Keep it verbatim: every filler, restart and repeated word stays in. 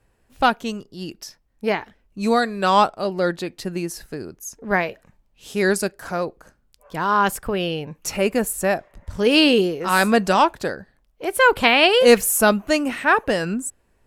fucking eat. Yeah. You are not allergic to these foods. Right. Here's a Coke. Yas, queen. Take a sip. Please. I'm a doctor. It's okay. If something happens,